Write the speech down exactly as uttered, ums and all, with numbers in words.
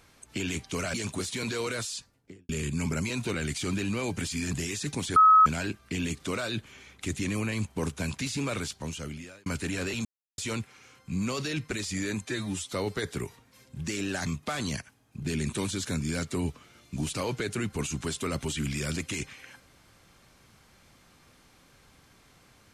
electoral. Y en cuestión de horas, el nombramiento, la elección del nuevo presidente de ese Consejo Nacional Electoral, que tiene una importantísima responsabilidad en materia de investigación, no del presidente Gustavo Petro, de la campaña del entonces candidato Gustavo Petro, y por supuesto la posibilidad de que